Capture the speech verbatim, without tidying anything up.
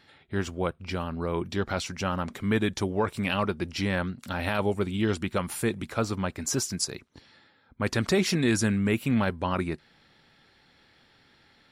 Here's what John wrote. Dear Pastor John, I'm committed to working out at the gym. I have over the years become fit because of my consistency. My temptation is in making my body a